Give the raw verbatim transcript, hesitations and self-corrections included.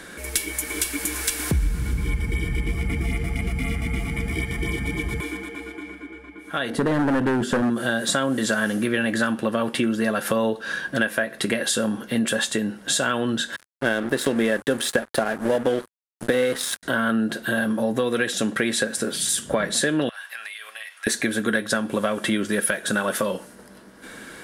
Hi, today I'm going to do some uh, sound design and give you an example of how to use the L F O and effect to get some interesting sounds. Um, this will be a dubstep type wobble bass, and um, although there is some presets that's quite similar in the unit, this gives a good example of how to use the effects in L F O.